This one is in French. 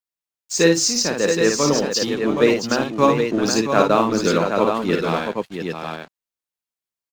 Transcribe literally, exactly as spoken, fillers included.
Celle-ci s'adaptait volontiers aux vêtements comme aux états d'âme de leur propriétaire.